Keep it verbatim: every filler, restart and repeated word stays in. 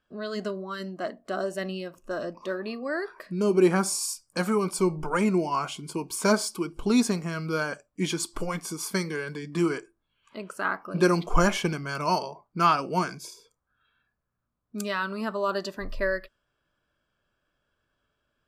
really the one that does any of the dirty work. No, but he has everyone so brainwashed and so obsessed with pleasing him that he just points his finger and they do it. Exactly. They don't question him at all. Not at once. Yeah, and we have a lot of different characters.